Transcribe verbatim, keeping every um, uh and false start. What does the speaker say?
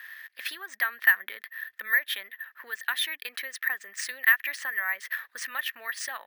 If he was dumbfounded, the merchant, who was ushered into his presence soon after sunrise, was much more so.